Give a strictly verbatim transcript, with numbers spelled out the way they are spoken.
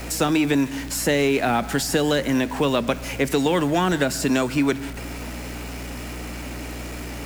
Some even say uh, Priscilla and Aquila, but if the Lord wanted us to know, he would